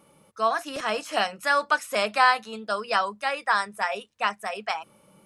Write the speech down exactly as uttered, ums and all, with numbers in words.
嗰次喺長洲北社街見到有雞蛋仔格仔餅